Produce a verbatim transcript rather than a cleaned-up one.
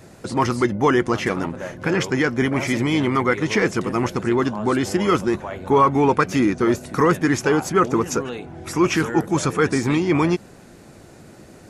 сможет быть более плачевным. Конечно, яд гремучей змеи немного отличается, потому что приводит к более серьезной коагулопатии, то есть кровь перестает свертываться. В случаях укусов этой змеи мы не